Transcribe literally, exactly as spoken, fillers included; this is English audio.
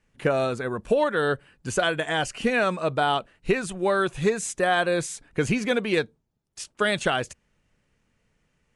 because a reporter decided to ask him about his worth, his status, because he's going to be a franchise